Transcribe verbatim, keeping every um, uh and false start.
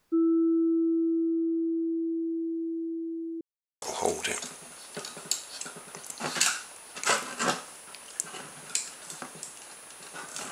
Hold it.